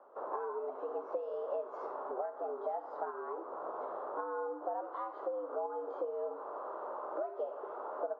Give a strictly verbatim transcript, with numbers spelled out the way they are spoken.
Um, if you can see, it's working just fine. Um, but I'm actually going to brick it for the